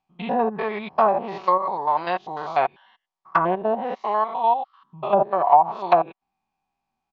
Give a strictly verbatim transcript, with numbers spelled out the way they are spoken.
Yeah, very uh, historical moments were like kind of historical, but they're also like